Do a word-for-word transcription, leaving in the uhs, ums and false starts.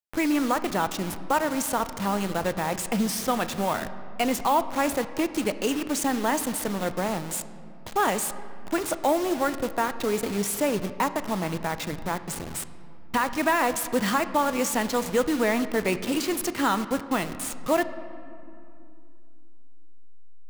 premium luggage options, buttery soft Italian leather bags, and so much more. And is all priced at fifty to eighty percent less than similar brands. Plus, Quince only works with factories that use safe and ethical manufacturing practices. Pack your bags with high-quality essentials you'll be wearing for vacations to come with Quince. Go to